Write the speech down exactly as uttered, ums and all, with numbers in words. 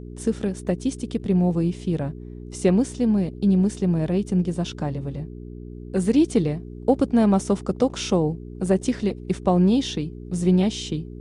Цифры статистики прямого эфира, все мыслимые и немыслимые рейтинги зашкаливали. Зрители, опытная массовка ток-шоу, затихли и в полнейшей, в звенящей,